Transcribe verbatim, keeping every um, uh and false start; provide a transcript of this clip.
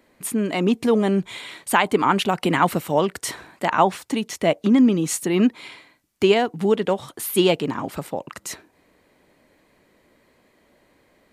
Ermittlungen seit dem Anschlag genau verfolgt. Der Auftritt der Innenministerin, der wurde doch sehr genau verfolgt.